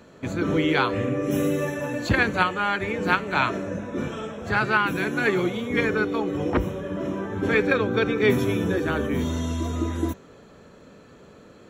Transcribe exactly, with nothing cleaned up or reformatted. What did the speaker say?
是不一样。现场的临场感，加上人的有音乐的动图，所以这种歌厅可以经营得下去。